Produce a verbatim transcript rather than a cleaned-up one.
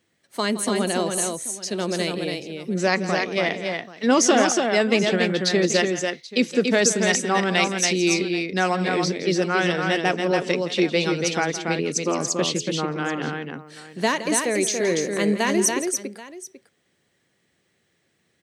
Find, Find someone, someone else, else to nominate, to nominate you. you. Exactly, exactly yeah. yeah. And also, and also the other thing to remember too is that, is that if the if person, the person that nominates, nominates you, you no longer is, is an owner, then that, that will affect you being on the strikes committee as well, especially if you're not an owner. That is very true. And that is because